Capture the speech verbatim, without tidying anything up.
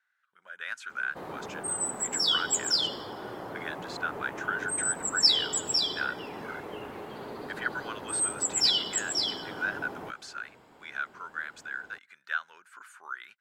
We might answer that question in a future broadcast. Again, just stop by treasure truth radio dot org. If you ever want to listen to this teaching again, you can do that at the website. We have programs there that you can download for free.